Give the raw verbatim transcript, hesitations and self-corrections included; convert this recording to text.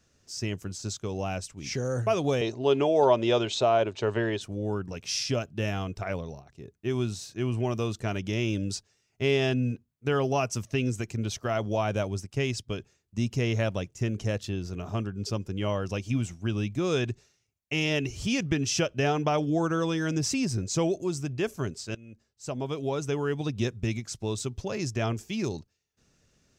San Francisco last week. Sure. By the way, Lenore on the other side of Charvarius Ward like shut down Tyler Lockett. It was it was one of those kind of games, and there are lots of things that can describe why that was the case, but D K had like ten catches and one hundred and something yards. Like, he was really good, and he had been shut down by Ward earlier in the season. So what was the difference? And some of it was they were able to get big explosive plays downfield.